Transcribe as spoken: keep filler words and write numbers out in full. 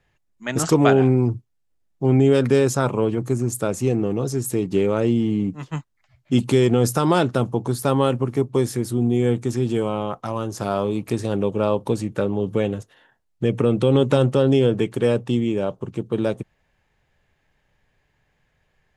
Es Menos como para. un, un nivel de desarrollo que se está haciendo, ¿no? Se, se lleva y, Ujú. y que no está mal, tampoco está mal porque pues es un nivel que se lleva avanzado y que se han logrado cositas muy buenas. De pronto no Ujú. tanto al nivel de creatividad, porque pues la